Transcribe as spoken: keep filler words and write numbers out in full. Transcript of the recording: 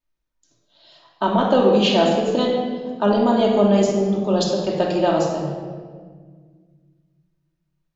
Amateur gisa hasi zen Alemaniako nahiz munduko lasterketak irabazten.